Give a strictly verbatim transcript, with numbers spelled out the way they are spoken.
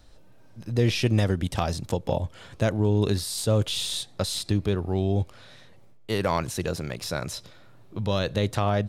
there should never be ties in football. That rule is such a stupid rule. It honestly doesn't make sense. But they tied